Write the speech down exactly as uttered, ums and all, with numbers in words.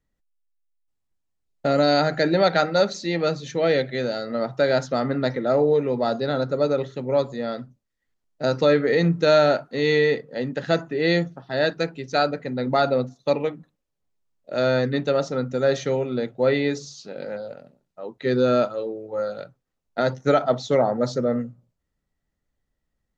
انا هكلمك عن نفسي بس شوية كده، انا محتاج اسمع منك الاول وبعدين هنتبادل الخبرات يعني. آه، طيب انت ايه، انت خدت ايه في حياتك يساعدك انك بعد ما تتخرج آه، ان انت مثلا تلاقي شغل كويس آه، او كده، او آه، تترقى بسرعة مثلا.